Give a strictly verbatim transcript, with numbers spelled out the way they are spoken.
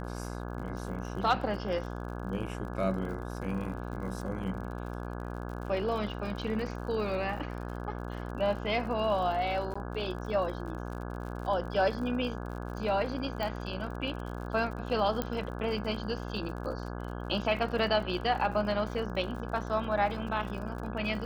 Mas um chute Sócrates. Bem chutado mesmo, sem noção nenhuma. Foi longe, foi um tiro no escuro, né? Não, você errou, é o B, Diógenes. Ó, Diógenes, Diógenes da Sinope foi um filósofo representante dos cínicos. Em certa altura da vida, abandonou seus bens e passou a morar em um barril na companhia do